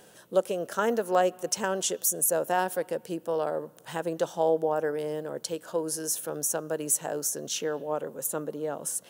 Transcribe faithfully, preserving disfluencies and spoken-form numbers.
looking kind of like the townships in South Africa. People are having to haul water in or take hoses from somebody's house and share water with somebody else.